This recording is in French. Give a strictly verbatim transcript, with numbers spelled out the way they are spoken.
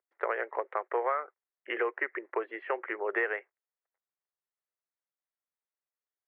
historien contemporain, il occupe une position plus modérée.